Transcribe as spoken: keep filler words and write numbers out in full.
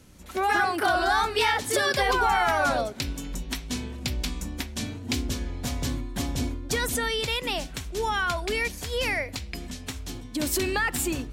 From Colombia to the world. Yo soy Irene. Wow, we're here. Yo soy Maxi.